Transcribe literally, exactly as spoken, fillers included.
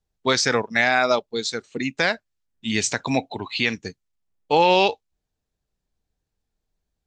Puede ser horneada o puede ser frita y está como crujiente. O